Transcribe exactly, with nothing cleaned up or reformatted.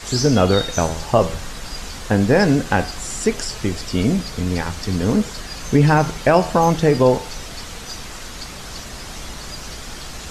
which is another L hub. And then at six fifteen in the afternoon, we have L roundtable